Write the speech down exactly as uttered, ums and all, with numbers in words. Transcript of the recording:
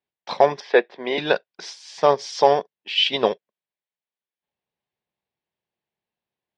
trente-sept mille cinq cents Chinon